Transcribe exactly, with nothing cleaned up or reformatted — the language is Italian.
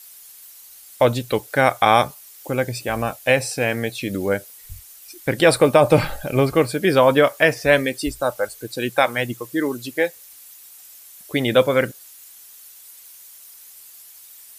oggi tocca a quella che si chiama S M C due. Per chi ha ascoltato lo scorso episodio, S M C sta per specialità medico-chirurgiche, quindi dopo aver